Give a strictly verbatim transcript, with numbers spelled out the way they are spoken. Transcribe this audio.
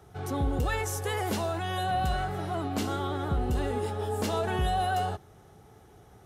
Don't waste it for love of mine.